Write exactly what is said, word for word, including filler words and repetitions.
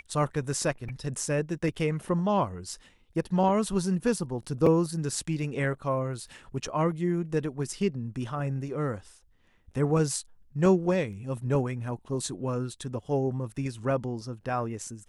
Sarka the Second had said that they came from Mars, yet Mars was invisible to those in the speeding air cars, which argued that it was hidden behind the Earth. There was no way of knowing how close it was to the home of these rebels of Dalius'